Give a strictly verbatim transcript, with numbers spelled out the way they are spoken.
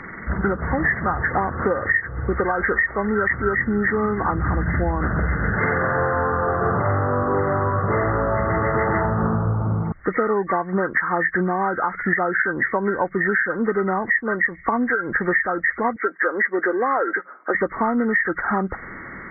In a post-match outburst with the latest from the S B S newsroom, I'm Hannah Kwan. The federal government has denied accusations from the opposition that announcements of funding to the state's flood victims were delayed as the Prime Minister campaigned